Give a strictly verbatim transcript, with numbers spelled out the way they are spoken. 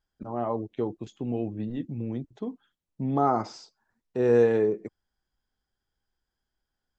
não é algo que eu costumo ouvir muito, mas é,